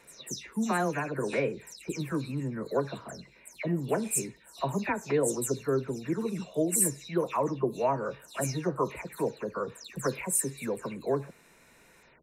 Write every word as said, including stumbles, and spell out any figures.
to two miles out of their way to intervene in an orca hunt. And in one case, a humpback whale was observed literally holding a seal out of the water on his or her petrol flipper to protect the seal from the orca.